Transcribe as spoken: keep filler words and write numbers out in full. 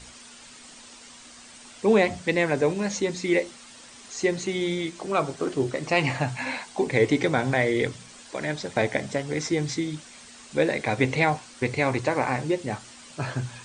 Đúng rồi anh, bên em là giống xê em xê đấy. xê em xê cũng là một đối thủ cạnh tranh. Cụ thể thì cái mảng này bọn em sẽ phải cạnh tranh với xê em xê với lại cả Viettel. Viettel thì chắc là ai cũng biết nhỉ.